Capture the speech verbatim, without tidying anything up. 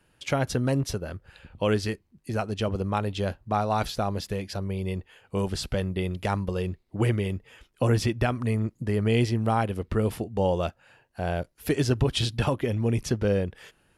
try to mentor them, or is it is that the job of the manager? By lifestyle mistakes, I'm meaning overspending, gambling, women, or is it dampening the amazing ride of a pro footballer, uh, fit as a butcher's dog and money to burn?